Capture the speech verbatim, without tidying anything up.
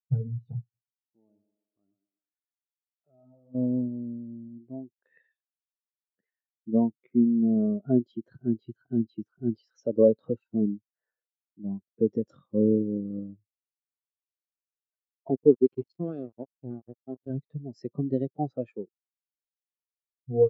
dans l'émission. Ouais, ouais. Euh, donc, donc une, euh, un titre, un titre, un titre, un titre, ça doit être fun. Donc peut-être euh, on pose des questions et on, on répond directement. C'est comme des réponses à chaud. Ouais,